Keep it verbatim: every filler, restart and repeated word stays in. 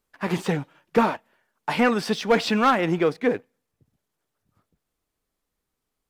I can say, God, I handled the situation right. And he goes, good.